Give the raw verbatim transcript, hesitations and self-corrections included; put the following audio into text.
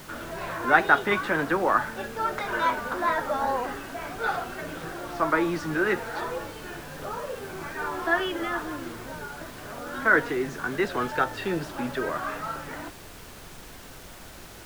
You like that picture in the door? Let's go to the next level. Somebody using the lift. Sorry, Here it is, and this one's got two speed door.